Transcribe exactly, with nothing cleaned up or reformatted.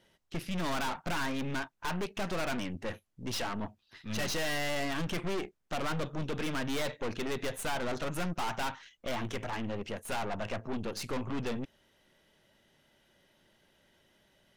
che finora Prime ha beccato raramente, diciamo. Mm. Cioè c'è anche qui, parlando appunto prima di Apple che deve piazzare l'altra zampata, e anche Prime deve piazzarla, perché appunto si conclude